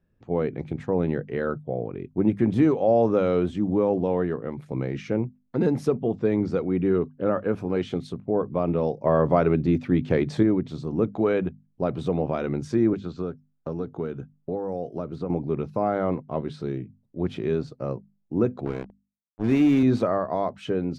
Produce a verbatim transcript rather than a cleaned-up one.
point and controlling your air quality. When you can do all those, you will lower your inflammation. And then simple things that we do in our inflammation support bundle are vitamin D three K two, which is a liquid, liposomal vitamin C, which is a, a liquid, oral liposomal glutathione, obviously, which is a liquid. These are options